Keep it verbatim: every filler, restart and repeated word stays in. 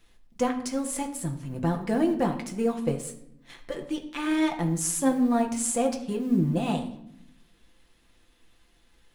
Dactyl said something about going back to the office, but the air and sunlight said him nay.